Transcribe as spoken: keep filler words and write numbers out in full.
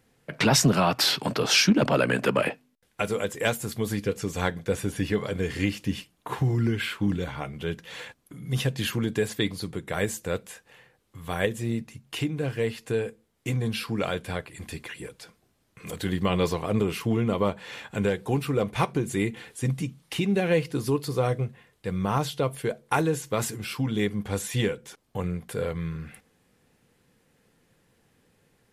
Klassenrat und das Schülerparlament dabei. Also als erstes muss ich dazu sagen, dass es sich um eine richtig coole Schule handelt. Mich hat die Schule deswegen so begeistert, weil sie die Kinderrechte in den Schulalltag integriert. Natürlich machen das auch andere Schulen, aber an der Grundschule am Pappelsee sind die Kinderrechte sozusagen der Maßstab für alles, was im Schulleben passiert. Und ähm,